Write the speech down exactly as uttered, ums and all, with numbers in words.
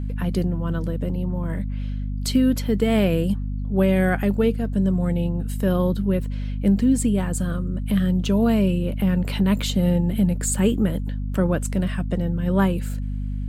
I didn't want to live anymore, to today, where I wake up in the morning filled with enthusiasm and joy and connection and excitement for what's going to happen in my life.